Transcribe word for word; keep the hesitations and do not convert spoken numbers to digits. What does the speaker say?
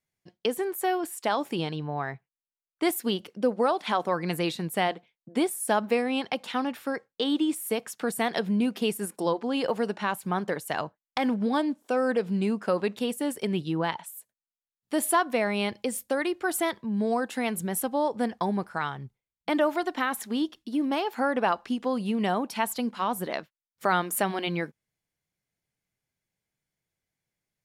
isn't so stealthy anymore. This week, the World Health Organization said this subvariant accounted for eighty-six percent of new cases globally over the past month or so, and one-third of new COVID cases in the U S. The subvariant is thirty percent more transmissible than Omicron. And over the past week, you may have heard about people you know testing positive, from someone in your